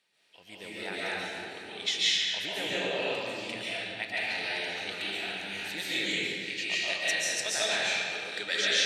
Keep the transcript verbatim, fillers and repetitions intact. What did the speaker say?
A videójátékokról is. A videójátékokat megtalálják a filmjét, és ha tetszett az adás, kövessék